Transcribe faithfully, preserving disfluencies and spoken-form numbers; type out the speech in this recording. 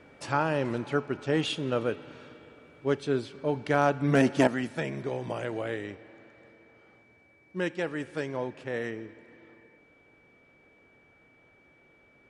time interpretation of it, which is, oh God, make everything go my way. Make everything okay.